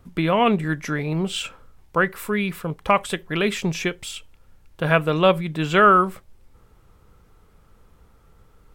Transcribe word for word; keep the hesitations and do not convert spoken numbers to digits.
beyond your dreams, break free from toxic relationships to have the love you deserve.